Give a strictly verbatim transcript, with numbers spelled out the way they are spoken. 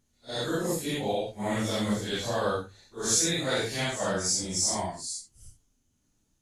A group of people, one of them with a guitar, were sitting by the campfire singing songs.